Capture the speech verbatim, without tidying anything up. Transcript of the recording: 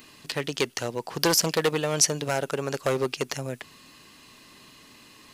संख्याटी केते हबो क्षुद्र संख्याटी पिला माने सेंत बाहर करी मते कहबो केते हबो